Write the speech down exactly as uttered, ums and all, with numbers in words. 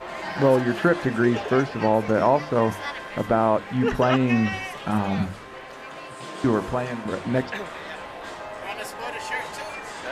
well, your trip to Greece, first of all, but also about you playing, um, you were playing next